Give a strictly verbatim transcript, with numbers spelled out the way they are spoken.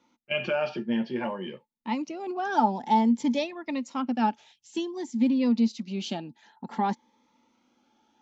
Fantastic, Nancy. How are you? I'm doing well. And today we're going to talk about seamless video distribution across